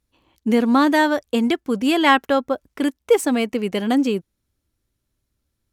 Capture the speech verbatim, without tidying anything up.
നിർമ്മാതാവ് എൻറെ പുതിയ ലാപ്ടോപ്പ് കൃത്യസമയത്ത് വിതരണം ചെയ്തു.